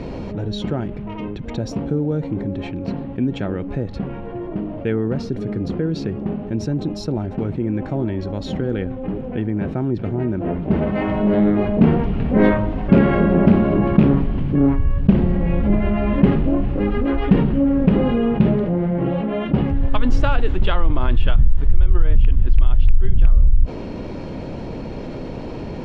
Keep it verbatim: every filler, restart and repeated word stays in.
led a strike to protest the poor working conditions in the Jarrow pit. They were arrested for conspiracy and sentenced to life working in the colonies of Australia, leaving their families behind them. Having started at the Jarrow mine shaft, the commemoration has marched through Jarrow.